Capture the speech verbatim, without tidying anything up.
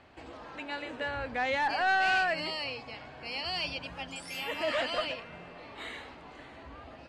Tinggalin tuh gaya euy. Gaya euy jadi panitia euy.